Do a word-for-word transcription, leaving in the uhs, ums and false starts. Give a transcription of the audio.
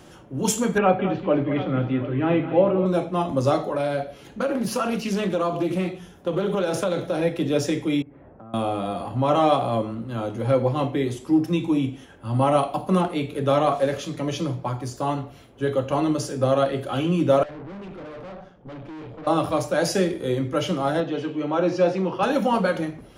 उसमें फिर आपकी डिस्क्वालिफिकेशन आती है। तो यहाँ एक और उन्होंने अपना मजाक उड़ाया है। बहरहाल सारी चीज़ें अगर आप देखें तो बिल्कुल ऐसा लगता है कि जैसे कोई आ, हमारा आ, जो है वहाँ पे स्क्रूटनी कोई हमारा अपना एक इदारा इलेक्शन कमीशन ऑफ पाकिस्तान जो एक ऑटोनमस इदारा एक आईनी इदारा है वो नहीं कर रहा था, बल्कि खुदा खास्ता ऐसे इंप्रेशन आया है जैसे कोई हमारे सियासी मुखालिफ वहाँ बैठे हैं।